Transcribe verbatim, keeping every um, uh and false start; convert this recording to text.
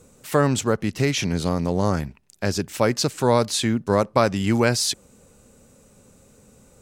firm's reputation is on the line as it fights a fraud suit brought by the U S